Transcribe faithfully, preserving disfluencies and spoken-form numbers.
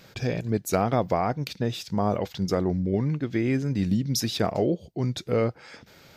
mit Sarah Wagenknecht mal auf den Salomonen gewesen. Die lieben sich ja auch und äh,